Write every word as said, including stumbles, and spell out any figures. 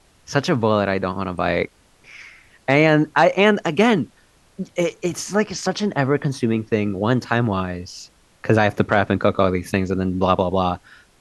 Such a bullet. I don't want to bike. And I and again, it, it's like such an ever-consuming thing. One time wise, because I have to prep and cook all these things, and then blah blah blah.